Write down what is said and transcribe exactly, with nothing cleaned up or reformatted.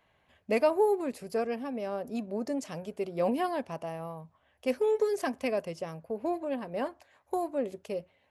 내가 호흡을 조절을 하면 이 모든 장기들이 영향을 받아요. 이렇게 흥분 상태가 되지 않고 호흡을 하면 호흡을 이렇게